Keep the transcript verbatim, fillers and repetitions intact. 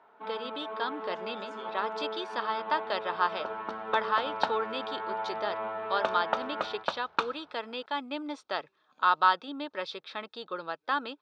गरीबी कम करने में राज्य की सहायता कर रहा है। पढ़ाई छोड़ने की उच्च दर और माध्यमिक शिक्षा पूरी करने का निम्न स्तर, आबादी में प्रशिक्षण की गुणवत्ता में